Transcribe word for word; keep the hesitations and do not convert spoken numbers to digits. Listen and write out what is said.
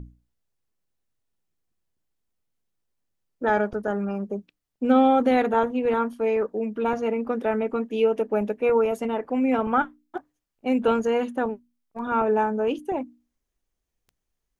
Claro, totalmente. No, de verdad, Gibran, fue un placer encontrarme contigo. Te cuento que voy a cenar con mi mamá, entonces estamos hablando, ¿viste?